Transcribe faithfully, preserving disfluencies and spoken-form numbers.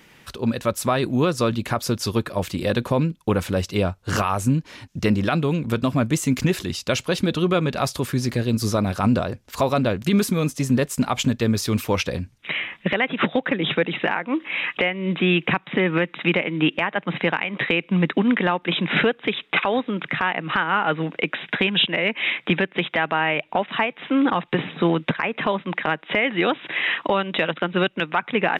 Um etwa zwei Uhr soll die Kapsel zurück auf die Erde kommen oder vielleicht eher rasen, denn die Landung wird noch mal ein bisschen knifflig. Da sprechen wir drüber mit Astrophysikerin Susanna Randall. Frau Randall, wie müssen wir uns diesen letzten Abschnitt der Mission vorstellen? Relativ ruckelig, würde ich sagen, denn die Kapsel wird wieder in die Erdatmosphäre eintreten mit unglaublichen vierzigtausend Kilometer pro Stunde, also extrem schnell. Die wird sich dabei aufheizen auf bis zu dreitausend Grad Celsius und ja, das Ganze wird eine wackelige